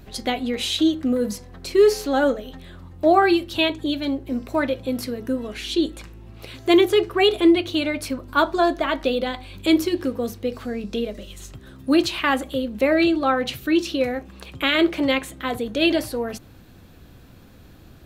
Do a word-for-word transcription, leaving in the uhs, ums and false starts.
so that your sheet moves too slowly, or you can't even import it into a Google Sheet, then it's a great indicator to upload that data into Google's BigQuery database, which has a very large free tier and connects as a data source